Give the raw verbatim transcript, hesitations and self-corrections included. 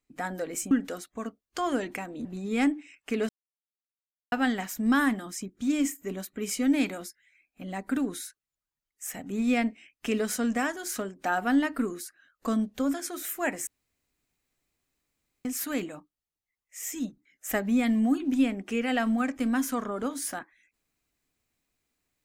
dándoles insultos por todo el camino. Veían que los daban las manos y pies de los prisioneros en la cruz. Sabían que los soldados soltaban la cruz con todas sus fuerzas en el suelo. Sí, sabían muy bien que era la muerte más horrorosa